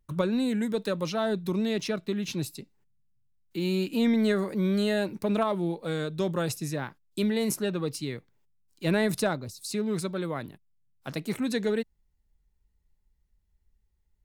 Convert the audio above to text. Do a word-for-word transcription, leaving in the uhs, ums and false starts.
Больные любят и обожают дурные черты личности. И им не, не по нраву э, добрая стезя. Им лень следовать ею. И она им в тягость, в силу их заболевания. О таких людях говорить